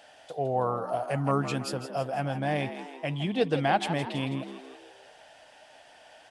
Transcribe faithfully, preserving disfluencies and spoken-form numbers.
or uh, emergence of, of M M A, and you did the matchmaking